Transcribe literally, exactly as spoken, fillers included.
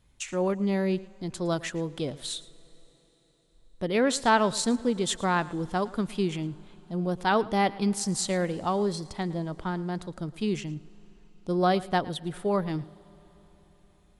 extraordinary intellectual gifts. But Aristotle simply described without confusion, and without that insincerity always attendant upon mental confusion, the life that was before him.